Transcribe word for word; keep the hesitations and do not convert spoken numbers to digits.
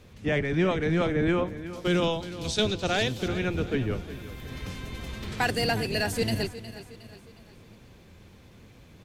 Y agredió, agredió, agredió, pero no sé dónde estará él, pero mira dónde estoy yo. Parte de las declaraciones del